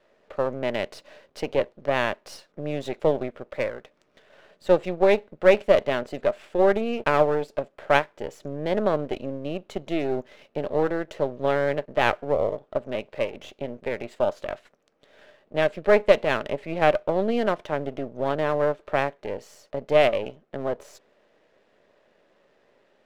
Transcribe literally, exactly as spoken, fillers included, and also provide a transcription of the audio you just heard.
per minute to get that music fully prepared. So if you break, break that down, so you've got forty hours of practice minimum that you need to do in order to learn that role of Meg Page in Verdi's Falstaff. Now, if you break that down, if you had only enough time to do one hour of practice a day, and let's